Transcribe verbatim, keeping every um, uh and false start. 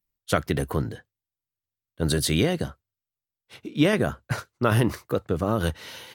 sagte der Kunde. »Dann sind Sie Jäger?« »Jäger? Nein, Gott bewahre.